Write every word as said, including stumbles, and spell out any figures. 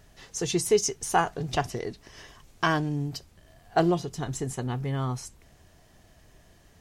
So she sit, sat and chatted, and a lot of times since then I've been asked,